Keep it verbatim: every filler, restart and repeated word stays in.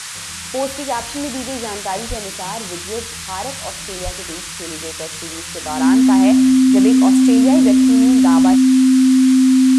post के caption में दी गई जानकारी के अनुसार वीडियो भारत ऑस्ट्रेलिया के बीच खेली गई टेस्ट सीरीज के दौरान का है, जब एक ऑस्ट्रेलियाई व्यक्ति ने गाबा